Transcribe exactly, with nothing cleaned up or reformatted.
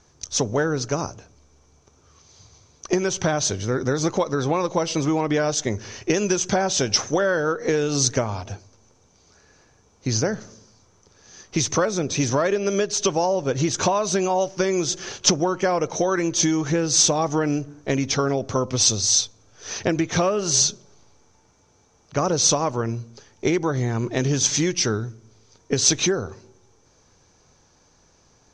So where is God? In this passage, there, there's, a, there's one of the questions we want to be asking. In this passage, where is God? He's there. He's present. He's right in the midst of all of it. He's causing all things to work out according to His sovereign and eternal purposes. And because God is sovereign, Abraham and his future is secure.